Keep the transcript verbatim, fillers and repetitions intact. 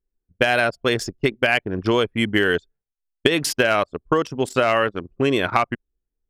badass place to kick back and enjoy a few beers. Big stouts, approachable sours, and plenty of hoppy